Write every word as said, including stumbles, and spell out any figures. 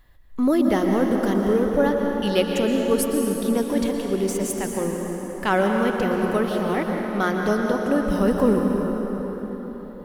মই ডাঙৰ দোকানবোৰৰ পৰা ইলেক্ট্ৰনিক বস্তু নিকিনাকৈ থাকিবলৈ চেষ্টা কৰোঁ কাৰণ মই তেওঁলোকৰ সেৱাৰ মানদণ্ডক লৈ ভয় কৰোঁ।